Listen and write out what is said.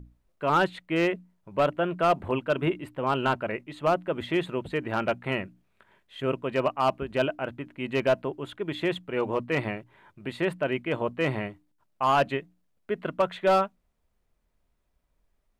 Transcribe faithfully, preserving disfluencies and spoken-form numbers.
कांच के बर्तन का भूलकर भी इस्तेमाल ना करें, इस बात का विशेष रूप से ध्यान रखें। सूर्य को जब आप जल अर्पित कीजिएगा तो उसके विशेष प्रयोग होते हैं, विशेष तरीके होते हैं। आज पितृपक्ष का